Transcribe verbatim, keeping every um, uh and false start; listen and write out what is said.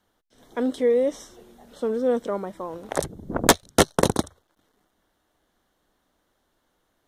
I'm curious, so I'm just gonna throw my phone.